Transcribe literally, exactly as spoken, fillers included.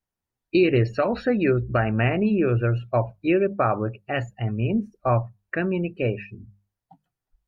It is also used by many users of eRepublik as a means of communication.